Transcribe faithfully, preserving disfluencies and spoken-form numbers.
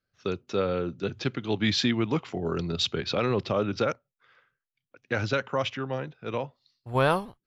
that uh, the typical V C would look for in this space. I don't know, Todd, is that, yeah, has that crossed your mind at all? Well,